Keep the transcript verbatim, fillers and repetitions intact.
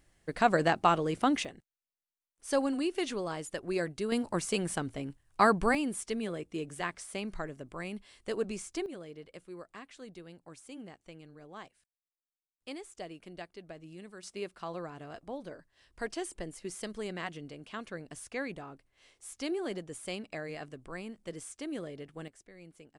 recover that bodily function. So when we visualize that we are doing or seeing something, our brains stimulate the exact same part of the brain that would be stimulated if we were actually doing or seeing that thing in real life. In a study conducted by the University of Colorado at Boulder, participants who simply imagined encountering a scary dog stimulated the same area of the brain that is stimulated when experiencing a